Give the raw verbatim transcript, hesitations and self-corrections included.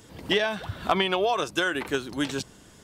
Yeah, I mean the water's dirty because we just